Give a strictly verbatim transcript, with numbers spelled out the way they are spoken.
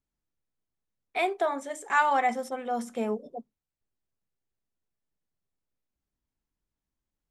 Entonces, ahora esos son los que uso.